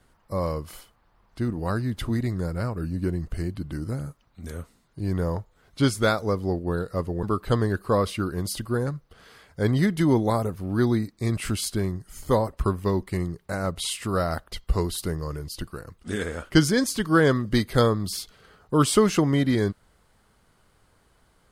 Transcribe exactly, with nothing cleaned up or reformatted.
of, dude, why are you tweeting that out? Are you getting paid to do that? Yeah. You know, just that level of aware of awareness coming across your Instagram. And you do a lot of really interesting, thought-provoking, abstract posting on Instagram. Yeah. Because Instagram becomes, or social media